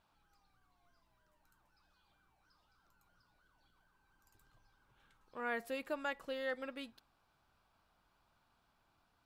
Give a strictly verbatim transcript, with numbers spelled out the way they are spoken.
Alright, so you come back clear. I'm gonna be...